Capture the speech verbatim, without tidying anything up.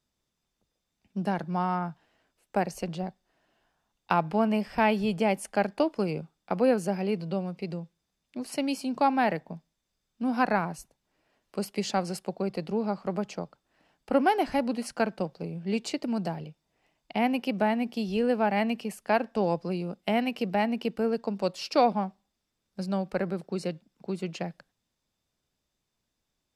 Дарма, вперся Джек. Або нехай їдять з картоплею, або я взагалі додому піду. У самісіньку Америку. Ну, гаразд, поспішав заспокоїти друга Хробачок. Про мене хай будуть з картоплею, лічитиму далі. Еники-беники їли вареники з картоплею, еники-беники пили компот. З чого? Знову перебив Кузя, Кузю Джек.